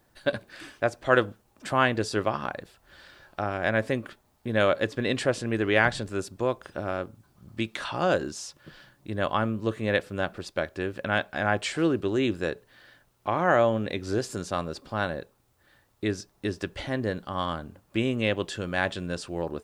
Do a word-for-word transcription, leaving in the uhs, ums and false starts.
That's part of trying to survive. Uh, and I think, you know, it's been interesting to me, the reaction to this book, uh, because, you know, I'm looking at it from that perspective. And I, and I truly believe that our own existence on this planet is is dependent on being able to imagine this world with